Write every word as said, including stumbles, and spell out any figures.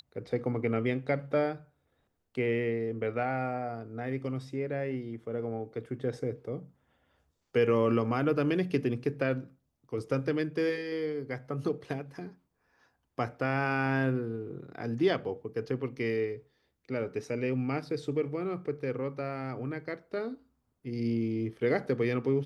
¿Cachai? Como que no habían cartas que en verdad nadie conociera y fuera como, ¿qué chucha es esto? Pero lo malo también es que tenés que estar constantemente gastando plata para estar al día, po, porque, ¿cachai? Porque, claro, te sale un mazo, es súper bueno, después te derrota una carta y fregaste, pues ya no puedes